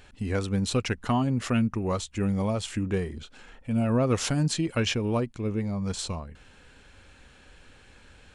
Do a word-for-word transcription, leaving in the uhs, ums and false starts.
He has been such a kind friend to us during the last few days, and I rather fancy I shall like living on this side.